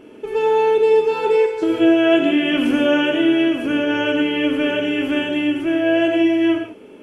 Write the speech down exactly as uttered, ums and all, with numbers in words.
Veni, veni, veni, veni, veni, veni.